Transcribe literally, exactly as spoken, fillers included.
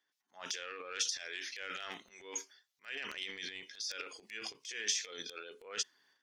ماجرا رو براش تعریف کردم. اون گفت مریم اگه میدونی پسر خوبیه خب چه اشکالی داره باش